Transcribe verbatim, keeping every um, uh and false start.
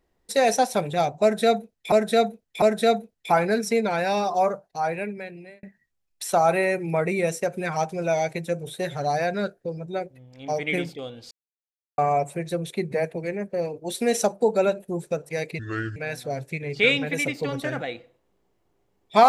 से ऐसा समझा, पर जब पर जब पर जब फाइनल सीन आया और आयरन मैन ने सारे मड़ी ऐसे अपने हाथ में लगा के जब उसे हराया ना, तो मतलब और इंफिनिटी फिर स्टोन्स। आ, फिर जब उसकी डेथ हो गई ना, तो उसने सबको गलत प्रूफ कर दिया कि नहीं मैं स्वार्थी नहीं था, छह मैंने इंफिनिटी सबको स्टोन्स है ना बचाया। भाई। हाँ